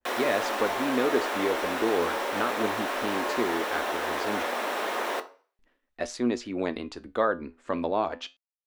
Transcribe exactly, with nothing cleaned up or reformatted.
Yes, but he noticed the open door, not when he came to after his injury. As soon as he went into the garden from the lodge.